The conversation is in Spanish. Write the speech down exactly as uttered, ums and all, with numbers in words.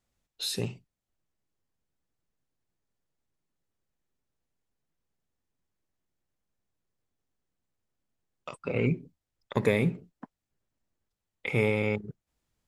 Sí. Ok. Ok. Eh,